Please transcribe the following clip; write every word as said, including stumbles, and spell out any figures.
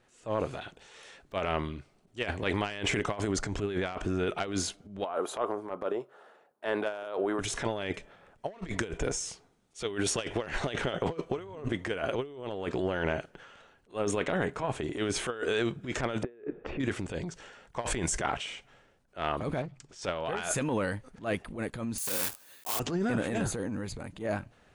thought of that. But um, yeah, like my entry to coffee was completely the opposite. I was well, I was talking with my buddy, and uh, we were just kind of like, I want to be good at this. So we're just like, we're like, all right, what, what do we want to be good at? What do we want to like learn at? I was like, all right, coffee. It was for it, we kind of did two different things, coffee and scotch. Um, okay. So very I, similar, like when it comes to oddly enough, in a, in yeah. a certain respect, yeah.